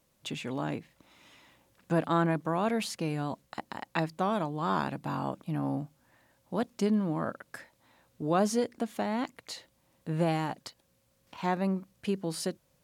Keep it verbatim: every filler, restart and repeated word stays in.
which is your life. But on a broader scale, I, I've thought a lot about, you know, what didn't work? Was it the fact that having people sit